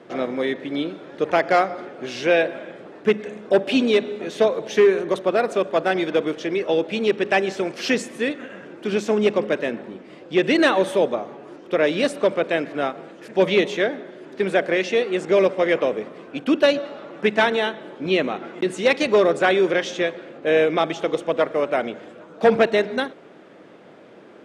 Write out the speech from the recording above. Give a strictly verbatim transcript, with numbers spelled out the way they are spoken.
W mojej opinii to taka, że opinie są, przy gospodarce odpadami wydobywczymi o opinię pytani są wszyscy, którzy są niekompetentni. Jedyna osoba, która jest kompetentna w powiecie w tym zakresie, jest geolog powiatowy. I tutaj pytania nie ma. Więc jakiego rodzaju wreszcie ma być to gospodarka odpadami? Kompetentna?